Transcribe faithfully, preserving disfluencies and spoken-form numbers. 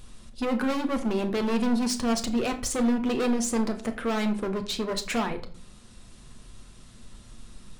You agree with me in believing Eustace to be absolutely innocent of the crime for which he was tried?